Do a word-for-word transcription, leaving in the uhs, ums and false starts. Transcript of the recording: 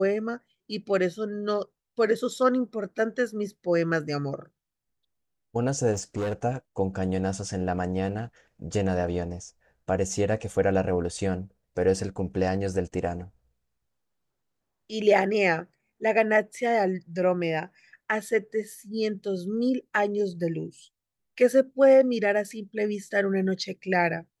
poema y por eso no, por eso son importantes mis poemas de amor. Una se despierta con cañonazos en la mañana, llena de aviones. Pareciera que fuera la revolución, pero es el cumpleaños del tirano. Ileanea, la galaxia de Andrómeda, a setecientos mil años de luz, que se puede mirar a simple vista en una noche clara,